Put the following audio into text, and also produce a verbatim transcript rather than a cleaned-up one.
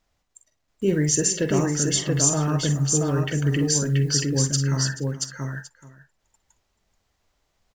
He resisted offers resisted from Saab and Ford to produce a new sports car.